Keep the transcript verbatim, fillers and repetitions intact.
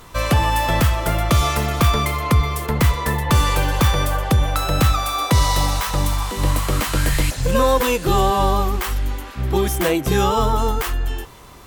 Новый год пусть найдет